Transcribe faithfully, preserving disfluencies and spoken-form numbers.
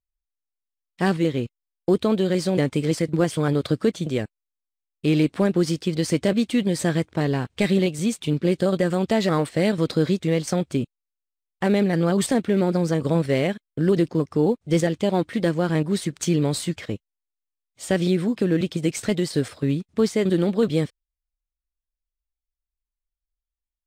Avéré. Autant de raisons d'intégrer cette boisson à notre quotidien. Et les points positifs de cette habitude ne s'arrêtent pas là, car il existe une pléthore d'avantages à en faire votre rituel santé. À même la noix ou simplement dans un grand verre, l'eau de coco, désaltère en plus d'avoir un goût subtilement sucré. Saviez-vous que le liquide extrait de ce fruit possède de nombreux bienfaits?